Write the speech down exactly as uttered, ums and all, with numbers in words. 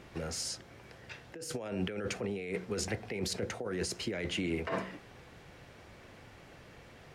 This one, donor twenty-eight, was nicknamed Notorious P I G.